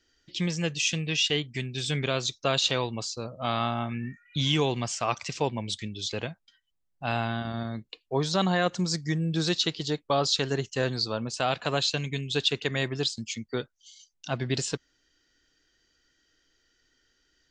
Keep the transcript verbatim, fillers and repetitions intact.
İkimizin de düşündüğü şey gündüzün birazcık daha şey olması, em, iyi olması, aktif olmamız gündüzleri. Ee, O yüzden hayatımızı gündüze çekecek bazı şeylere ihtiyacımız var. Mesela arkadaşlarını gündüze çekemeyebilirsin çünkü abi birisi